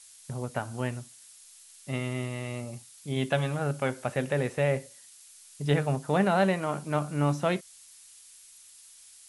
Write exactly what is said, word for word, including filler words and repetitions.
Qué juego tan bueno. Eh, y también me pa- pasé el D L C. Y yo dije como que, bueno, dale, no, no, no soy